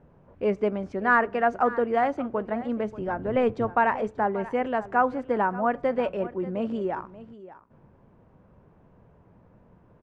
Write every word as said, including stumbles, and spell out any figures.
Es de mencionar que las autoridades se encuentran investigando el hecho para establecer las causas de la muerte de Erwin Mejía.